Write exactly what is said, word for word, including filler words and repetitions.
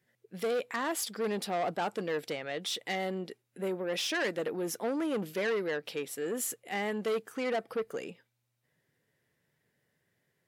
They asked Grunenthal about the nerve damage, and they were assured that it was only in very rare cases, and they cleared up quickly.